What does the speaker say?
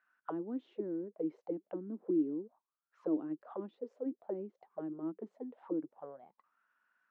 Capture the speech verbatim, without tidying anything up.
I was sure they stepped on the wheel, so I cautiously placed my moccasined foot upon it.